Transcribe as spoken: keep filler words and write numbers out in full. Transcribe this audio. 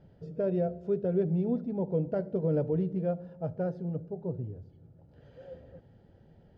Fue tal vez mi último contacto con la política hasta hace unos pocos días.